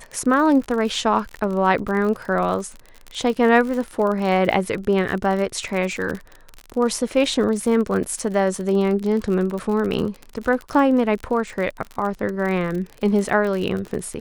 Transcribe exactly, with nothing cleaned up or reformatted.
smiling through a shock of light brown curls, shaken over the forehead as it bent above its treasure, bore sufficient resemblance to those of the young gentleman before me to proclaim it a portrait of Arthur Graham in his early infancy.